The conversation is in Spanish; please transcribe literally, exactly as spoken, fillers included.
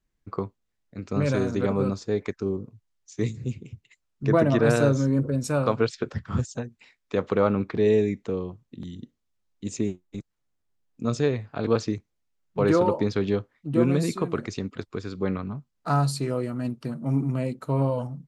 blanco. Mira, Entonces, es digamos, verdad. no sé, que tú, sí, que tú Bueno, estás muy quieras bien pensado. comprar cierta cosa, te aprueban un crédito y, y sí, no sé, algo así. Por eso lo Yo, pienso yo. Y yo un me médico estoy... porque siempre pues es bueno, ¿no? Ah, sí, obviamente. Un médico.